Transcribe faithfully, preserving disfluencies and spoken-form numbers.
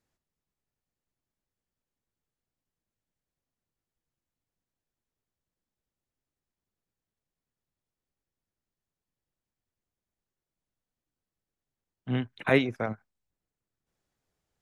مم. حقيقي فعلا.